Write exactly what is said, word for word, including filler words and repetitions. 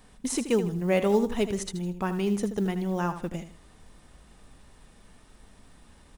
Mister Gilman read all the papers to me by means of the manual alphabet.